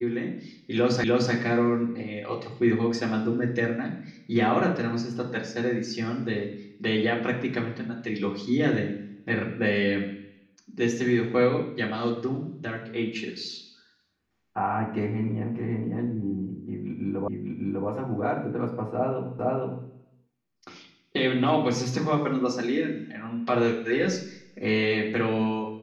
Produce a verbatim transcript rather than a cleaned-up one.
increíble. Y luego, sa- y luego sacaron eh, otro videojuego que se llama Doom Eternal. Y ahora tenemos esta tercera edición de, de ya prácticamente una trilogía de, de, de- de este videojuego llamado Doom Dark Ages. Ah, qué genial, qué genial. Y, y lo, y lo vas a jugar, ya te lo has pasado, dado. Eh, no, pues este juego apenas va a salir en, en un par de días, eh, pero